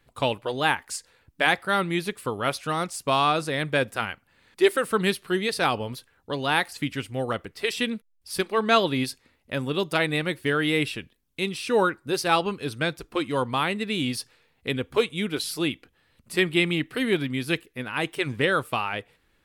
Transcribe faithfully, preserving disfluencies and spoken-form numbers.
called Relax, background music for restaurants, spas, and bedtime. Different from his previous albums, Relax features more repetition, simpler melodies, and little dynamic variation. In short, this album is meant to put your mind at ease and to put you to sleep. Tim gave me a preview of the music, and I can verify